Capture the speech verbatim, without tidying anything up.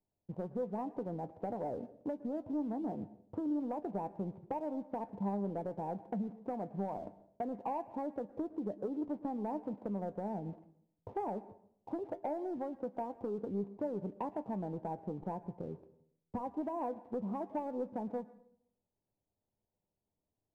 Because you're wanted in next getaway, like European linen, premium luggage options, betterly strapped Italian leather bags, and so much more. And it's all priced at fifty to eighty percent less than similar brands. Plus, Quince only works with factories that use safe and ethical manufacturing practices. Pack your bags with high-quality essentials